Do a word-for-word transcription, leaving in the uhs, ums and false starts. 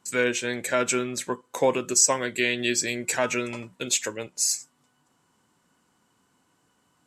version, Cadgens recorded the song again using Cadgen instruments.